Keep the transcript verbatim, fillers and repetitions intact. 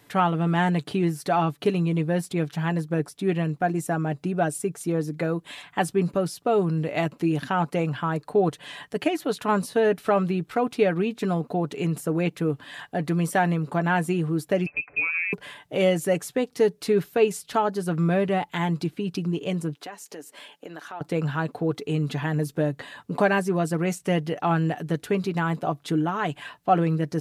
Trial of a man accused of killing University of Johannesburg student Palesa Madiba six years ago has been postponed at the Gauteng High Court. The case was transferred from the Protea Regional Court in Soweto. Uh, Dumisani Mkwanazi, who's thirty, is expected to face charges of murder and defeating the ends of justice in the Gauteng High Court in Johannesburg. Mkwanazi was arrested on the twenty-ninth of July following the